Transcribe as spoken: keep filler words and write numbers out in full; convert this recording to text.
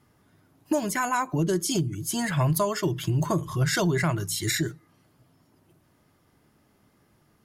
孟加拉国的妓女经常遭受贫困和社会上的歧视。